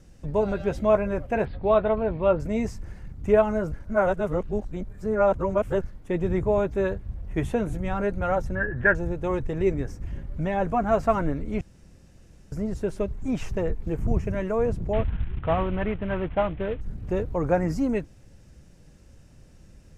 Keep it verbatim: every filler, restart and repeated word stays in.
Bomet besmaren är tre skvadrar Valsnis, Tiranës në rreth Vërbukin, zera Drombash që dedikohet Hysén Zmianit me rastin e gjashtëdhjetë vjetorit të lindjes. Me Alban Hasanin, Valsnis sot ishte në fushën e lojës, por ka edhe meritën e veçantë të organizimit